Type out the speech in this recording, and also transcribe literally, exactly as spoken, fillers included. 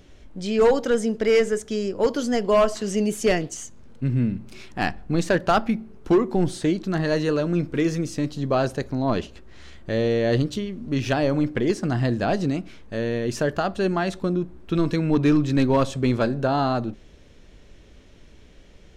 de outras empresas, que outros negócios iniciantes? Uhum. É, uma startup, por conceito, na realidade, ela é uma empresa iniciante de base tecnológica. É, a gente já é uma empresa, na realidade, né? É, startups é mais quando tu não tem um modelo de negócio bem validado.